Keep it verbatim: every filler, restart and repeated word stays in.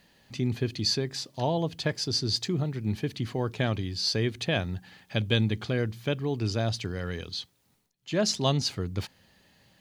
In nineteen fifty-six, all of Texas's two hundred fifty-four counties, save ten, had been declared federal disaster areas. Jess Lunsford, the